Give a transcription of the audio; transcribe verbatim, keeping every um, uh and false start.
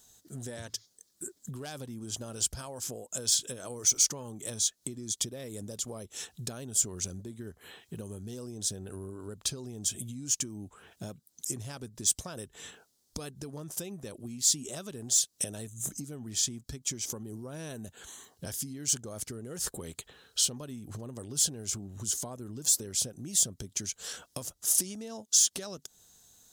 that gravity was not as powerful as or as strong as it is today, and that's why dinosaurs and bigger, you know, mammalians and reptilians used to uh, inhabit this planet. But the one thing that we see evidence, and I've even received pictures from Iran a few years ago after an earthquake. Somebody, one of our listeners who, whose father lives there, sent me some pictures of female skeleton